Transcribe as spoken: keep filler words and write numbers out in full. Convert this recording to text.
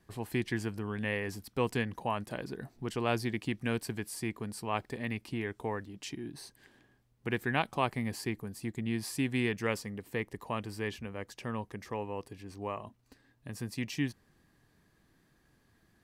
Powerful features of the Rene is its built-in quantizer, which allows you to keep notes of its sequence locked to any key or chord you choose. But if you're not clocking a sequence, you can use C V addressing to fake the quantization of external control voltage as well. And since you choose